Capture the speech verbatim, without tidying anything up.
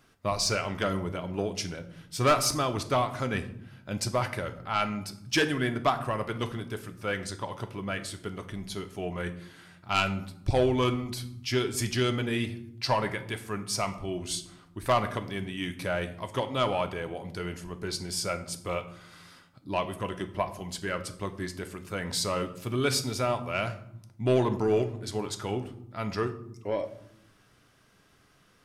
That's it, I'm going with it, I'm launching it. So that smell was dark honey and tobacco, and genuinely in the background I've been looking at different things. I've got a couple of mates who've been looking into it for me, and Poland, Jersey, Germany, trying to get different samples. We found a company in the U K. I've got no idea what I'm doing from a business sense, but like we've got a good platform to be able to plug these different things. So for the listeners out there, Maul and Brawl is what it's called. Andrew? What?